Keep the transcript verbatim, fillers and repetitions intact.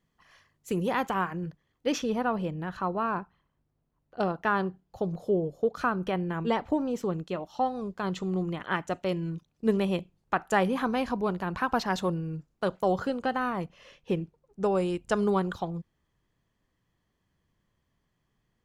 สิ่งที่อาจารย์ได้ชี้ให้เราเห็นนะคะว่าเอ่อการข่มขู่คุกคามแกนนำและผู้มีส่วนเกี่ยวข้องการชุมนุมเนี่ยอาจจะเป็นหนึ่งในเหตุปัจจัยที่ทำให้ขบวนการภาคประชาชนเติบโตขึ้นก็ได้เห็นโดยจำนวนของ